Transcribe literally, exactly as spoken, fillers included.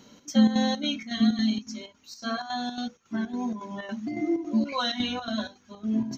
เธอไม่เคยเจ็บสักครั้งและรู้ไว้ว่าคน